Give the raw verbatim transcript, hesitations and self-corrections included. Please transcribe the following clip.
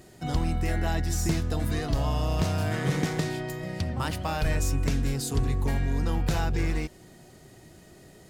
Não entenda de ser tão veloz, mas parece entender sobre como não caberei.